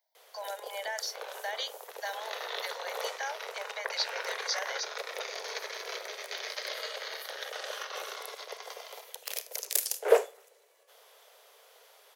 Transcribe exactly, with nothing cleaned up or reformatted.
Com a mineral secundari damunt de goethita en vetes meteoritzades.